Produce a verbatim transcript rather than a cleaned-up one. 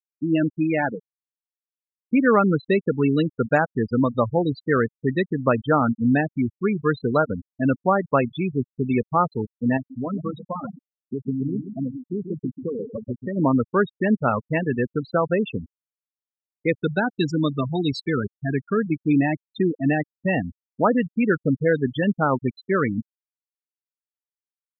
E M P added. Peter unmistakably linked the baptism of the Holy Spirit predicted by John in Matthew three verse eleven, and applied by Jesus to the apostles in Acts one verse five, with the unique and exclusive control of the same on the first Gentile candidates of salvation. If the baptism of the Holy Spirit had occurred between Acts two and Acts ten, why did Peter compare the Gentiles' experience